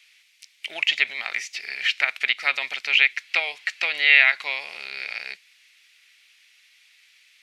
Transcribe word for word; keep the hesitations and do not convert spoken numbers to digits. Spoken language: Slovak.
určite by mal ísť štát príkladom, pretože kto, kto nie je ako